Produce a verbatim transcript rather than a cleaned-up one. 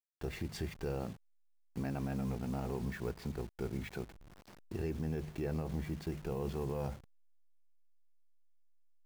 der Schiedsrichter meiner Meinung nach einen roten schwarzen Tag erwischt hat. Ich rede mich nicht gern auf den Schiedsrichter aus, aber